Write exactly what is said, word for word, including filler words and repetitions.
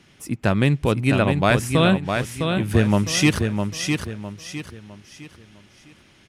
התאמן פה עד גיל ארבע עשרה, וממשיך, וממשיך, וממשיך, וממשיך.